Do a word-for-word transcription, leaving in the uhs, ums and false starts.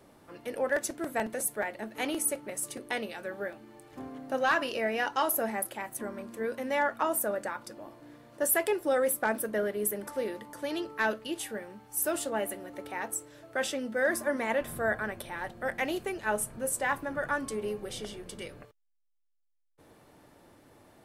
in order to prevent the spread of any sickness to any other room. The lobby area also has cats roaming through, and they are also adoptable. The second floor responsibilities include cleaning out each room, socializing with the cats, brushing burrs or matted fur on a cat, or anything else the staff member on duty wishes you to do.